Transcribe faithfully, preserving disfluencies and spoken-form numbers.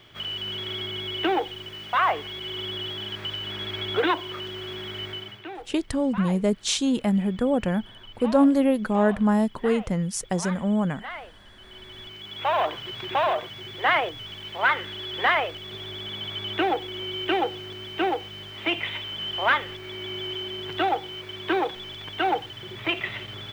Two, five. Group. Two, she told five. me that she and her daughter could only regard four, my acquaintance nine, as an one, honor. Nine. Four, four, nine, one, nine. Two, two, two, six, one. Two, two, two, six,